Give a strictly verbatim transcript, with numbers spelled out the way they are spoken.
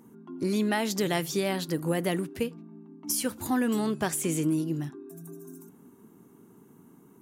L'image de la Vierge de Guadalupe surprend le monde par ses énigmes.